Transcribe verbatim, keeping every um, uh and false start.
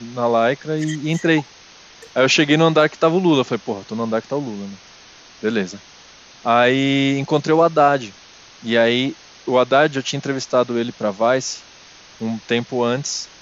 na Lycra e, e entrei. Aí eu cheguei no andar que tava o Lula. Falei, porra, tô no andar que tá o Lula, né? Beleza. Aí encontrei o Haddad. E aí, o Haddad, eu tinha entrevistado ele pra Vice um tempo antes.